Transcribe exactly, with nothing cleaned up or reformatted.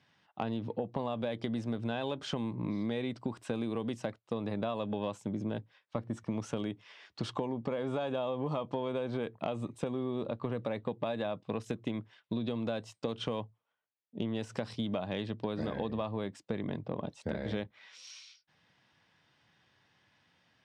ani v OpenLabe, aj keby sme v najlepšom meritku chceli urobiť, sa to nedá, lebo vlastne by sme fakticky museli tú školu prevzať alebo a povedať, že a celú akože prekopať a proste tým ľuďom dať to, čo im dneska chýba, hej, že povedzme hey. odvahu experimentovať. Hey. Takže